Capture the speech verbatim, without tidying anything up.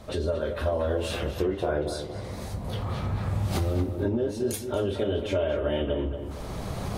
which is other colors, or three times. Um, and this is, I'm just going to try at random.